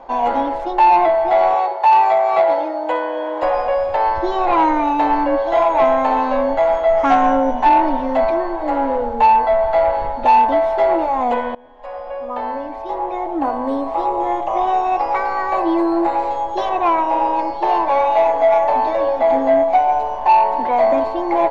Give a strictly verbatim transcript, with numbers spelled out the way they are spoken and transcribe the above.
Everything was there for you. Here I am, here I am. How do you do? Daddy finger, mommy finger, mommy finger, where are you? Here I am, here I am. How do you do? Brother finger.